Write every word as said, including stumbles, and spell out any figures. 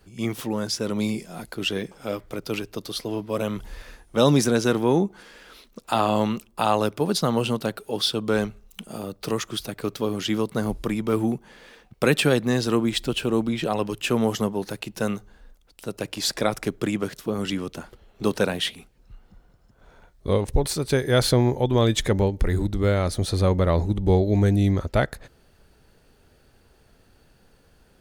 influencermi, akože, pretože toto slovo berem veľmi s rezervou. A, ale povedz nám možno tak o sebe trošku z takého tvojho životného príbehu. Prečo aj dnes robíš to, čo robíš, alebo čo možno bol taký ten t- taký skrátke príbeh tvojho života doterajší? No, v podstate ja som od malička bol pri hudbe a som sa zaoberal hudbou, umením a tak.